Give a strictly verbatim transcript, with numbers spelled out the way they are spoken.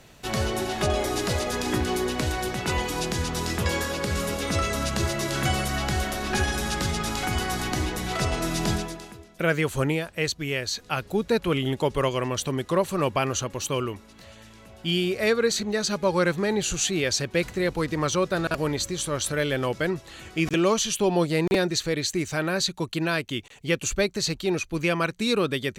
Ραδιοφωνία ες μπι ες. Ακούτε το ελληνικό πρόγραμμα, στο μικρόφωνο ο Πάνος Αποστόλου. Η έβρεση μιας απαγορευμένης ουσίας σε παίκτρια που ετοιμαζόταν να αγωνιστεί στο Australian Open, οι δηλώσεις του ομογενή αντισφαιριστή Θανάση Κοκκινάκη για τους παίκτες εκείνους που διαμαρτύρονται για